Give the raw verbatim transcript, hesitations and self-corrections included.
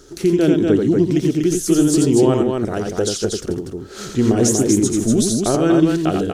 Kindern über Jugendliche bis zu den Senioren reicht das Spektrum. Die meisten gehen zu Fuß, aber nicht alle.